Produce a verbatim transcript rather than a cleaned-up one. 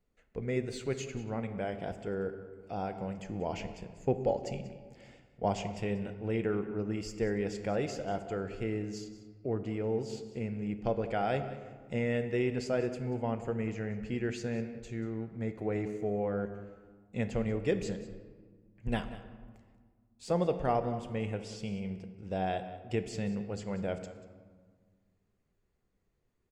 but made the switch to running back after uh, going to Washington football team. Washington later released Derrius Guice after his ordeals in the public eye, and they decided to move on from Adrian Peterson to make way for Antonio Gibson. Now, some of the problems may have seemed that Gibson was going to have to